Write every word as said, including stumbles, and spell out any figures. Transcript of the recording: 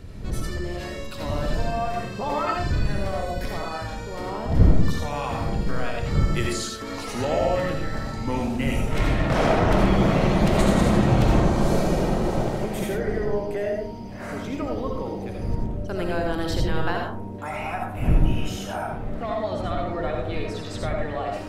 Monero. Claude. Claude. Claude. Claude. Claude. Right. It is Claude Monet. Are you sure you're okay? Because you don't look okay. Something going on I should know about? I have amnesia. Normal is not a word I would use to describe your life.